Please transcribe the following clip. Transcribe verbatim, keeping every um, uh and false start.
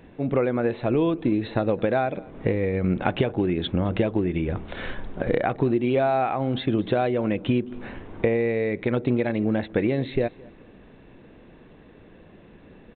un problema de salut i s'ha d'operar, eh, a qui acudís, no? A qui acudiria? Eh, acudiria a un cirurgià i a un equip eh, que no tinguera ninguna experiència.